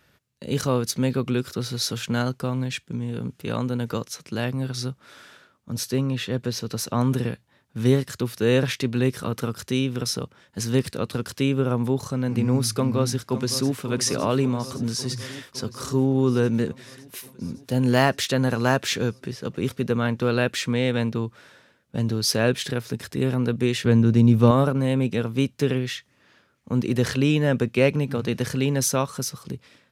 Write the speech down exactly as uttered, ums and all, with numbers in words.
Ich habe jetzt mega Glück, dass es so schnell gegangen ist bei mir und bei anderen geht es halt länger so. Und das Ding ist eben so, das andere wirkt auf den ersten Blick attraktiver. So. Es wirkt attraktiver am Wochenende in den Ausgang gehen, sich besaufen, weil sie alle machen. Das ist so cool. Dann lebst du, dann erlebst du etwas. Aber ich bin der Meinung, du erlebst mehr, wenn du, wenn du selbstreflektierender bist, wenn du deine Wahrnehmung erweiterst und in den kleinen Begegnungen oder in den kleinen Sachen so ein bisschen